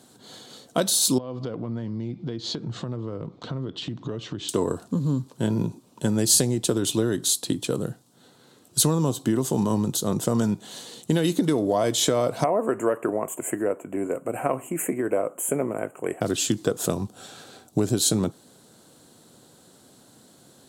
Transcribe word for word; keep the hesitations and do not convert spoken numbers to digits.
I just love that when they meet, they sit in front of a kind of a cheap grocery store, mm-hmm. and and they sing each other's lyrics to each other. It's one of the most beautiful moments on film. And, you know, you can do a wide shot, however a director wants to figure out to do that, but how he figured out cinematically how to shoot that film with his cinema.